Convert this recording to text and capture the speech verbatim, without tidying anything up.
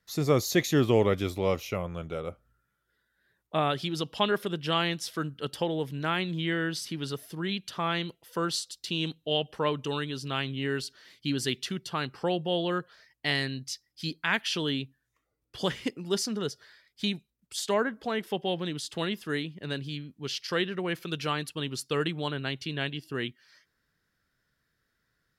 Since I was six years old, I just loved Sean Landeta. Uh, he was a punter for the Giants for a total of nine years. He was a three-time first-team All-Pro during his nine years. He was a two-time Pro Bowler, and he actually played. Listen to this. He started playing football when he was twenty-three, and then he was traded away from the Giants when he was thirty-one in nineteen ninety-three.